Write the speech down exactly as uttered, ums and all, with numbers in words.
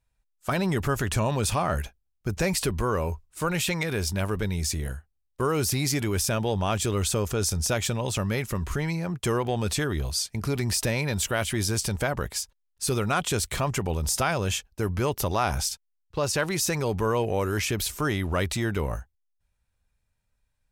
Finding your perfect home was hard, but thanks to Burrow, furnishing it has never been easier. Burrow's easy-to-assemble modular sofas and sectionals are made from premium, durable materials, including stain and scratch-resistant fabrics. So they're not just comfortable and stylish, they're built to last. Plus, every single Burrow order ships free right to your door.